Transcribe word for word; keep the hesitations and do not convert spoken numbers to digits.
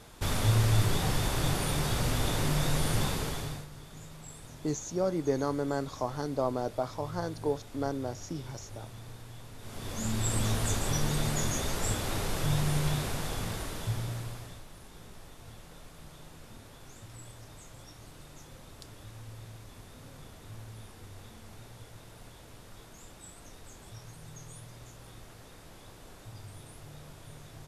بسیاری به نام من خواهند آمد و خواهند گفت من مسیح هستم.